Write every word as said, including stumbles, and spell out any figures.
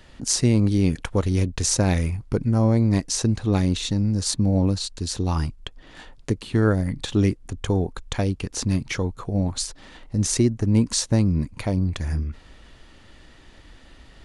not seeing yet what he had to say, but knowing that scintillation, the smallest, is light. The curate let the talk take its natural course, and said the next thing that came to him.